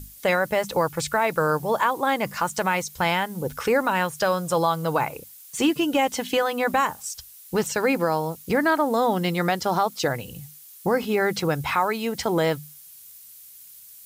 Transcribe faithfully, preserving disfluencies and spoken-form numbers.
Therapist or prescriber will outline a customized plan with clear milestones along the way, so you can get to feeling your best. With Cerebral, you're not alone in your mental health journey. We're here to empower you to live